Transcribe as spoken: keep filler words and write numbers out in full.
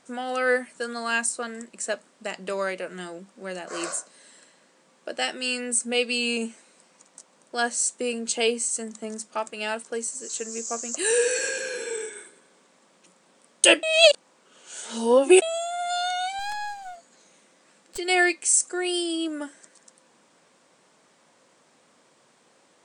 smaller than the last one, except that door, I don't know where that leads. But that means maybe less being chased and things popping out of places it shouldn't be popping. Generic scream!